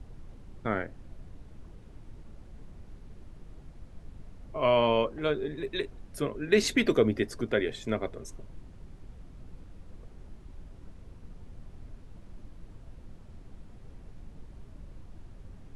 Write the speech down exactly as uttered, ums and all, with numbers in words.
はい。ああ、らレ、レ、その、レシピとか見て作ったりはしなかったんですか？